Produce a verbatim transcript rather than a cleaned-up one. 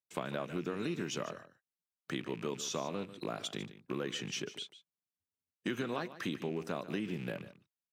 Find out who their leaders are. People build solid, lasting relationships. You can like people without leading them.